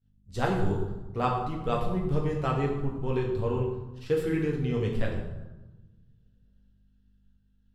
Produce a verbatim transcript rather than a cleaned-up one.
যাইহোক, ক্লাবটি প্রাথমিকভাবে তাদের ফুটবলের ধরন শেফিল্ডের নিয়মে খেলে।